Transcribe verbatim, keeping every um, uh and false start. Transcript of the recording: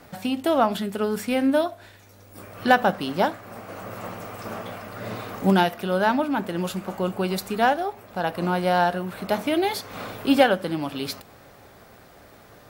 Vamos introduciendo la papilla. Una vez que lo damos, mantenemos un poco el cuello estirado para que no haya regurgitaciones y ya lo tenemos listo.